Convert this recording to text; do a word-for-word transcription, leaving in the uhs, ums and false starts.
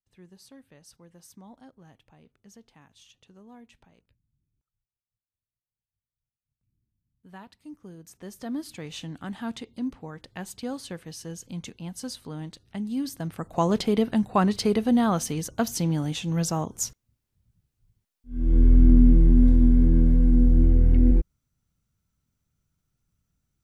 through the surface where the small outlet pipe is attached to the large pipe. That concludes this demonstration on how to import S T L surfaces into ANSYS Fluent and use them for qualitative and quantitative analyses of simulation results.